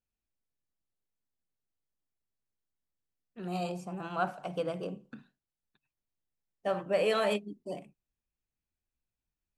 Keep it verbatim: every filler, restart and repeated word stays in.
ماشي، انا موافقة كده كده. طب ايه رأيك؟